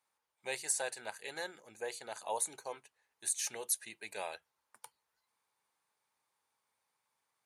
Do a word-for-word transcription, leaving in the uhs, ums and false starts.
Welche Seite nach innen und welche nach außen kommt, ist schnurzpiepegal.